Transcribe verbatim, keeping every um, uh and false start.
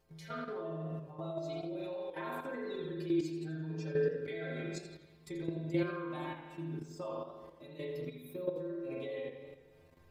terminal allowing oil after lubrication turbocharger bearings to go down back to the saw and then to be filtered again